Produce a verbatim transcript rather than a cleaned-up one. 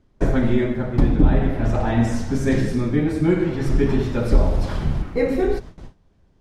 Evangelium Kapitel drei, die Verse eins bis sechzehn. Und wem es möglich ist, bitte ich dazu aufzustehen. Im fünften